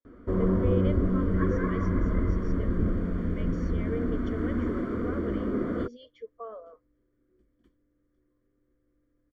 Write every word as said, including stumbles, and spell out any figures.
The Creative Commons licensing system makes sharing intellectual property easy to follow.